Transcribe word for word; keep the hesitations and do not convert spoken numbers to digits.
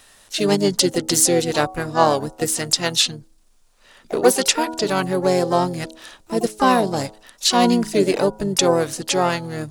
She went into the deserted upper hall with this intention, but was attracted on her way along it by the firelight shining through the open door of the drawing-room.